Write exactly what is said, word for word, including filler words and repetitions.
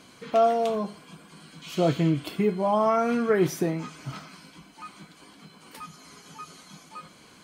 Oh, so I can keep on racing.